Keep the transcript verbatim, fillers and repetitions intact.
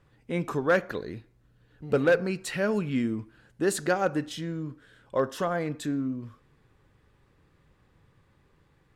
incorrectly. Mm-hmm. But let me tell you, this God that you are trying to